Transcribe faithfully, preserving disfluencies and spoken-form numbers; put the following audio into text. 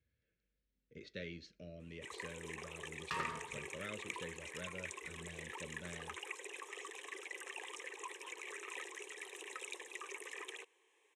it stays on the episode rather than just saying twenty-four hours, so it stays there forever, and then from there